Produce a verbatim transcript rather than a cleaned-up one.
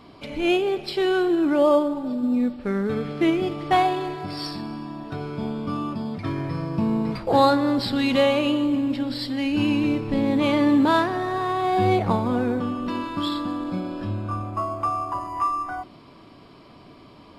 Picture on your perfect face, one sweet angel sleeping in my arms.